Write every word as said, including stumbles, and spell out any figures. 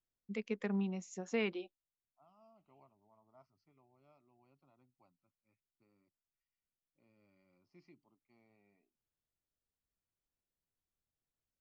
de que termines esa serie. Ah, qué bueno, qué bueno, gracias. Sí, lo voy a, lo voy a tener en cuenta. Este, eh, sí, sí, porque